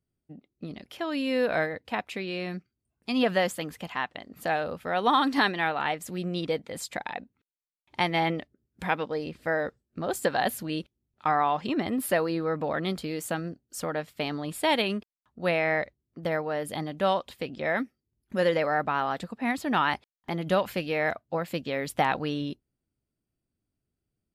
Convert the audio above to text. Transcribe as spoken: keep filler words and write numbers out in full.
you know, kill you or capture you. Any of those things could happen. So for a long time in our lives, we needed this tribe. And then probably for most of us, we are all humans. So we were born into some sort of family setting where there was an adult figure, whether they were our biological parents or not, an adult figure or figures that we